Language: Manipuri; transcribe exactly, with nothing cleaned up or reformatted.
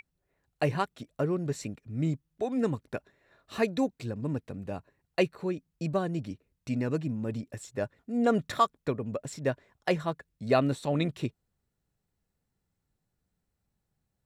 ꯑꯩꯍꯥꯛꯀꯤ ꯑꯔꯣꯟꯕꯁꯤꯡ ꯃꯤ ꯄꯨꯝꯅꯃꯛꯇ ꯍꯥꯏꯗꯣꯛꯂꯝꯕ ꯃꯇꯝꯗ ꯑꯩꯈꯣꯏ ꯏꯕꯥꯅꯤꯒꯤ ꯇꯤꯟꯅꯕꯒꯤ ꯃꯔꯤ ꯑꯁꯤꯗ ꯅꯝꯊꯥꯛ ꯇꯧꯔꯝꯕ ꯑꯁꯤꯗ ꯑꯩꯍꯥꯛ ꯌꯥꯝꯅ ꯁꯥꯎꯅꯤꯡꯈꯤ ꯫